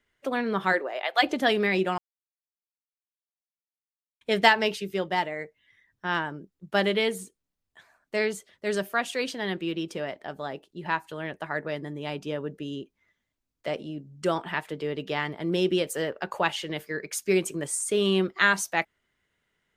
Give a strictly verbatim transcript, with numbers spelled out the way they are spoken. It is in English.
to learn the hard way. I'd like to tell you, Mary, you don't, if that makes you feel better. Um, but it is, there's, there's a frustration and a beauty to it of like, you have to learn it the hard way. And then the idea would be that you don't have to do it again. And maybe it's a, a question if you're experiencing the same aspect